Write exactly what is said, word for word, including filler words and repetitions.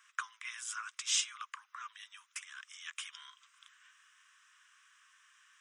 ikaongeza tishio la programu ya nyuklia ya Kim.